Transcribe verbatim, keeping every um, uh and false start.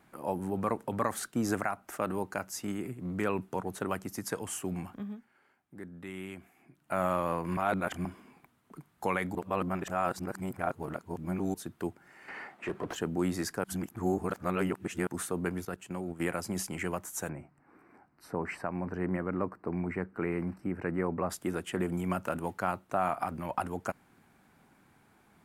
Obrovský zvrat v advokacii byl po roce dva tisíce osm, mm-hmm. kdy uh, mládař kolegu Balbanžá minulou citu, že potřebují získat zmítku na ještě způsobem, že začnou výrazně snižovat ceny. Což samozřejmě vedlo k tomu, že klienti v řadě oblastí začali vnímat advokáta, no, advokát